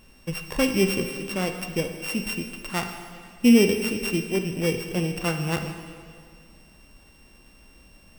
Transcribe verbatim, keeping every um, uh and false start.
It's quite useless to try to get Cheap Seat to talk. He knew that Cheap Seat wouldn't waste any time now.